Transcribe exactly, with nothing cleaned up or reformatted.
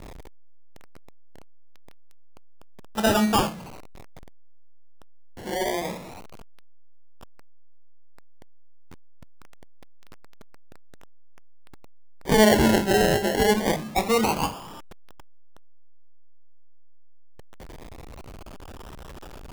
เราลองตอบ